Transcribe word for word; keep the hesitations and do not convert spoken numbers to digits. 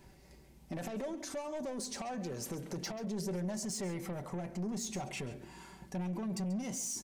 And if I don't follow those charges, the, the charges that are necessary for a correct Lewis structure, then I'm going to miss